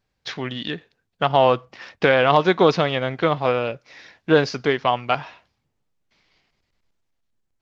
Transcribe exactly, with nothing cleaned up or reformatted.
处理，然后对，然后这过程也能更好的认识对方吧。